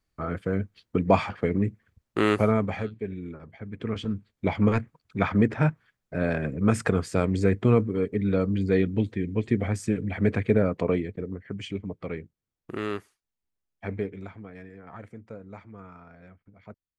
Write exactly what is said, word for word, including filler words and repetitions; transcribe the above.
آه، فاهم، بالبحر، فاهمني. امم. فانا بحب ال... بحب التونه عشان لحمات لحمتها آه ماسكه نفسها، مش زي التونه ب... ال- مش زي البلطي البلطي بحس لحمتها كده طريه كده، ما بحبش اللحمه الطريه. امم. بحب اللحمه، يعني عارف انت اللحمه حتى